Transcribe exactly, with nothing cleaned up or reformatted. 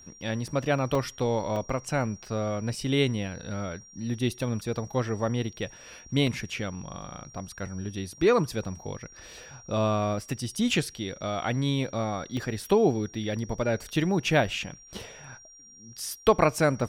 несмотря на то, что процент населения людей с темным цветом кожи в Америке меньше, чем, там, скажем, людей с белым цветом кожи, статистически они их арестовывают, и они попадают в тюрьму чаще. Сто процентов